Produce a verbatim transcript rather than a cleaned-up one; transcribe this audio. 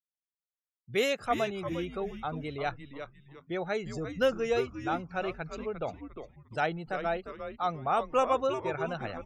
बे खामानि गैयैखौ आं गेलेया बेवहाय जोबनो गैयै नांथारै खान्थिफोर दं जायनि थाखाय आं माब्लाबाबो देरहानो हाया